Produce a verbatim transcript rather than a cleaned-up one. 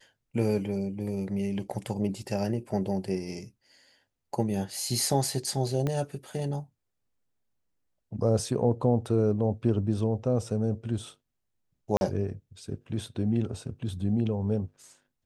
Le le le mais le contour méditerranéen pendant des combien? six cents sept cents années à peu près, non? Bah, si on compte euh, l'Empire byzantin, c'est même plus. Ouais, C'est c'est plus de mille, c'est plus de mille ans même.